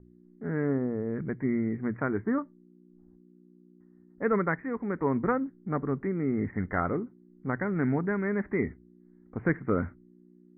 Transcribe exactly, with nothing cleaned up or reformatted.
ε, με, τις, με τις άλλες δύο. Εν τω μεταξύ έχουμε τον Brad να προτείνει στην Carol να κάνουν μόντα με εν εφ τι. Προσέξτε τώρα.